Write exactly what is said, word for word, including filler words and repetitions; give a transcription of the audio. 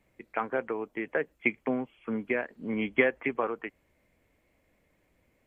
장사도 되다 직동 순계 니게티 바로 되